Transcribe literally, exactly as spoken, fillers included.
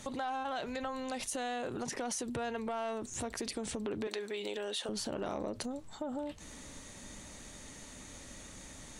jenom nechce natkala sebe, nebo fakt teď fakt blbě, kdyby někdo začal se nadávat.